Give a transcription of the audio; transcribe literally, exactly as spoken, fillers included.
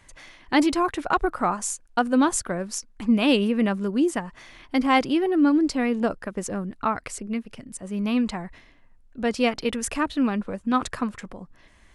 And he talked of Uppercross, of the Musgroves, nay, even of Louisa, and had even a momentary look of his own arch significance as he named her. But yet it was Captain Wentworth not comfortable.